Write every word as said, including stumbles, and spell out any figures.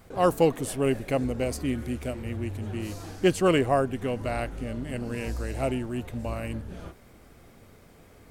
Our focus is really becoming the best E and P company we can be. It's really hard to go back and, and reintegrate. How do you recombine